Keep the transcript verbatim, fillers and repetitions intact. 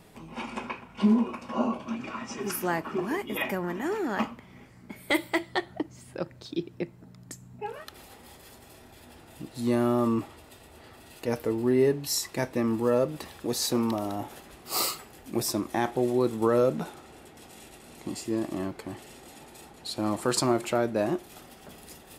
Oh my gosh. He's like, what is going on? So cute. Yum. Got the ribs. Got them rubbed with some uh, with some applewood rub. Can you see that? Yeah, okay. So first time I've tried that.